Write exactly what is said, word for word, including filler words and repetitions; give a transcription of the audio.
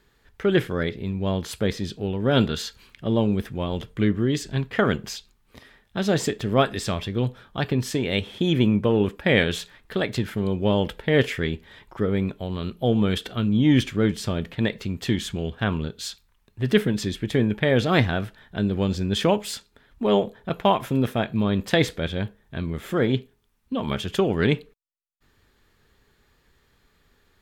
proliferate in wild spaces all around us, along with wild blueberries and currants. As I sit to write this article, I can see a heaving bowl of pears collected from a wild pear tree growing on an almost unused roadside connecting two small hamlets. The differences between the pears I have and the ones in the shops? Well, apart from the fact mine taste better and were free, not much at all really.